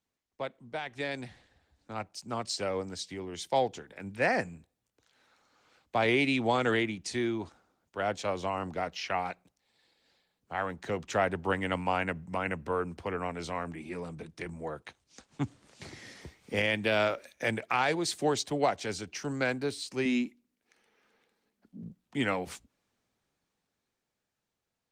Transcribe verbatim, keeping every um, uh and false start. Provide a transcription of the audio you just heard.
But back then, not, not so, and the Steelers faltered. And then, by eighty-one or eighty-two, Bradshaw's arm got shot. Myron Cope tried to bring in a minor, minor bird and put it on his arm to heal him, but it didn't work. and uh, and I was forced to watch as a tremendously, you know,